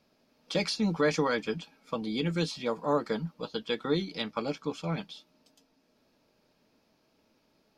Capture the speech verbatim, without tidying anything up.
Jackson graduated from the University of Oregon with a degree in political science.